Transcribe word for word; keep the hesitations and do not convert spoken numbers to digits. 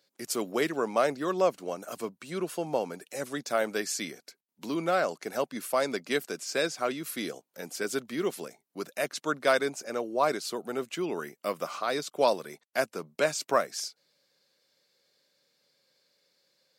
It's a way to remind your loved one of a beautiful moment every time they see it. Blue Nile can help you find the gift that says how you feel and says it beautifully, with expert guidance and a wide assortment of jewelry of the highest quality at the best price.